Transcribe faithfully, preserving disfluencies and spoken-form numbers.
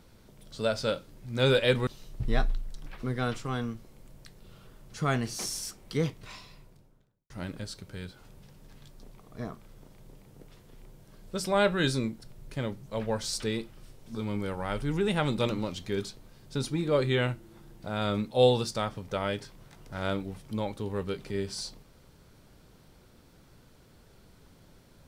So that's it. Now that Edward... Yep. We're going to try and... Try and escape. Try and escapade. Yeah. This library is in kind of a worse state than when we arrived. We really haven't done it much good. Since we got here, um, all the staff have died. Um, we've knocked over a bookcase.